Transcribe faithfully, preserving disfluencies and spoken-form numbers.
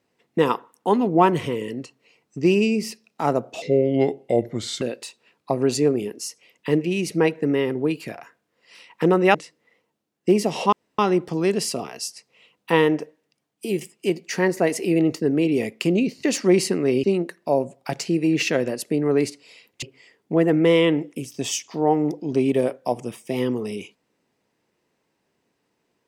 Now, on the one hand, these are the polar opposite of resilience, and these make the man weaker. And on the other, these are highly politicized, and if it translates even into the media, can you just recently think of a T V show that's been released where the man is the strong leader of the family?